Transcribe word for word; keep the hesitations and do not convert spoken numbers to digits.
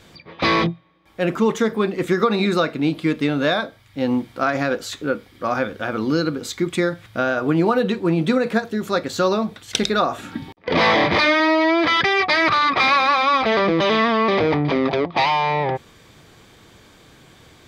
And a cool trick, when if you're going to use like an E Q at the end of that, and I have it, I'll have it, I have it a little bit scooped here. Uh, when you want to do, when you're doing a cut through for like a solo, just kick it off.